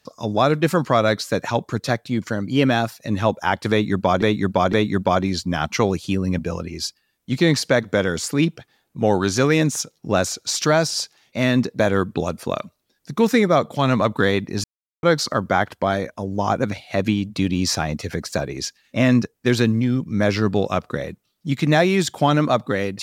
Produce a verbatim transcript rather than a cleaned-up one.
a lot of different products that help protect you from E M F and help activate your body, your body, your body's natural healing abilities. You can expect better sleep, more resilience, less stress, and better blood flow. The cool thing about Quantum Upgrade is products are backed by a lot of heavy-duty scientific studies, and there's a new measurable upgrade. You can now use Quantum Upgrade